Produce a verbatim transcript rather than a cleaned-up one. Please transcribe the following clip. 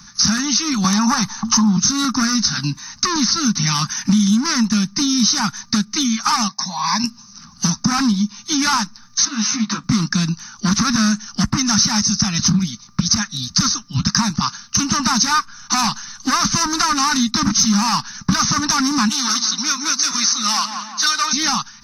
程序委员会组织规程第四条里面的第一项的第二款，我关于议案次序的变更，我觉得我变到下一次再来处理比较宜，这是我的看法，尊重大家啊！我要说明到哪里？对不起哈、啊，不要说明到你满意为止，没有没有这回事啊，这个东西啊。